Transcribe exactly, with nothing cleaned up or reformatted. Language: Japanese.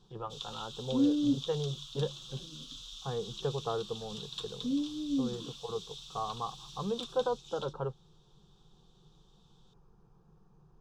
一番かなって、もう実際にいら、はい、行ったことあると思うんですけども、そういうところとか、まあアメリカだったらカル